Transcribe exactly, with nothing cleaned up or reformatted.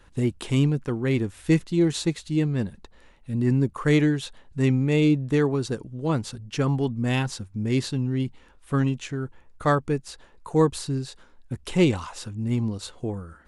They came at the rate of fifty or sixty a minute, and in the craters they made there was at once a jumbled mass of masonry, furniture, carpets, corpses, a chaos of nameless horror.